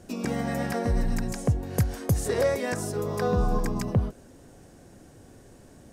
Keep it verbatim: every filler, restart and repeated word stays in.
Yes, say yes, oh.